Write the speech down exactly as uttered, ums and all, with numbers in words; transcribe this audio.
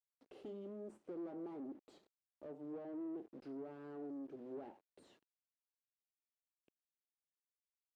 Keems the lament of one drowned wet.